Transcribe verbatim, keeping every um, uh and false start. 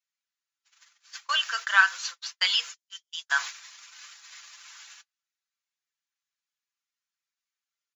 Сколько градусов в столице Берлина?